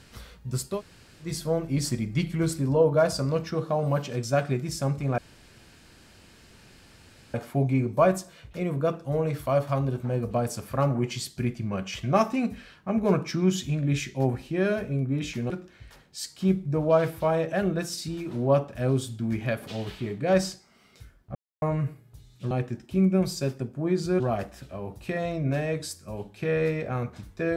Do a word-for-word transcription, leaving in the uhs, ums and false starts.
The stock of this phone is ridiculously low, guys. I'm not sure how much exactly it is, something like like four gigabytes, and you've got only five hundred megabytes of RAM, which is pretty much nothing. I'm gonna choose English over here, English, you know, skip the Wi-Fi, and let's see what else do we have over here, guys. Um, United Kingdom, setup wizard, right, okay, next, okay, anti-terror.